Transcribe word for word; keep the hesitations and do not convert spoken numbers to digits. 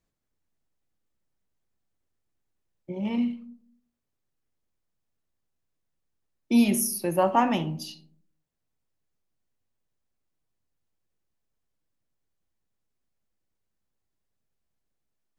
É. Isso, exatamente.